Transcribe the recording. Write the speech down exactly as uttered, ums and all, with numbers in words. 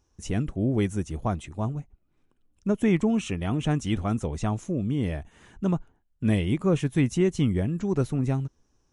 前途为自己换取官位，那最终使梁山集团走向覆灭，那么哪一个是最接近袁术的宋江呢？